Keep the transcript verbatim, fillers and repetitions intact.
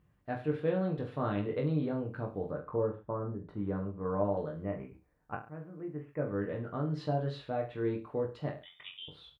After failing to find any young couple that corresponded to young Virol and Nettie, I presently discovered an unsatisfactory quartet.